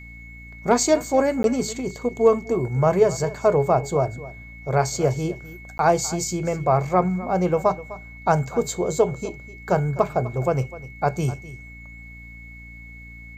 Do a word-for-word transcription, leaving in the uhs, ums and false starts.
Russian Foreign Ministry thupuang tu Maria Zakharova chuan Russia hi I C C member ram anilova an thu chu zom hi kan barhan lovani ati